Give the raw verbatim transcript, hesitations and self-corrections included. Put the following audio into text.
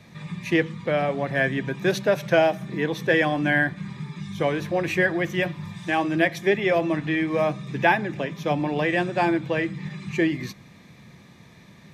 chip, uh, what have you. But this stuff's tough. It'll stay on there. So I just want to share it with you. Now in the next video, I'm going to do uh, the diamond plate. So I'm going to lay down the diamond plate, show you